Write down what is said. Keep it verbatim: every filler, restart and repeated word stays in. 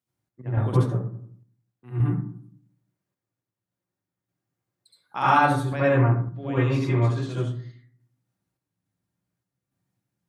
Ya, justo. Ujú. Ah, los Spider-Man, buenísimos esos.